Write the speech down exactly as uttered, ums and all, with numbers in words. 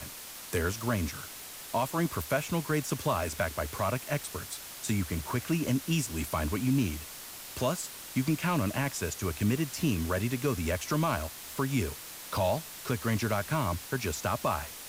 There's Grainger, offering professional-grade supplies backed by product experts so you can quickly and easily find what you need. Plus, you can count on access to a committed team ready to go the extra mile for you. Call, click Grainger dot com, or just stop by.